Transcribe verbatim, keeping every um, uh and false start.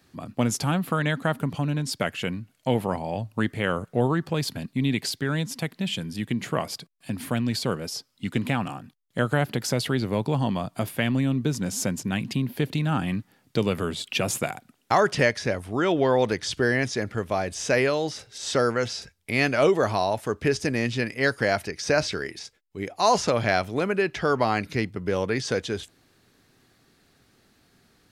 When it's time for an aircraft component inspection, overhaul, repair, or replacement, you need experienced technicians you can trust and friendly service you can count on. Aircraft Accessories of Oklahoma, a family-owned business since nineteen fifty-nine, delivers just that. Our techs have real-world experience and provide sales, service, and overhaul for piston engine aircraft accessories. We also have limited turbine capabilities such as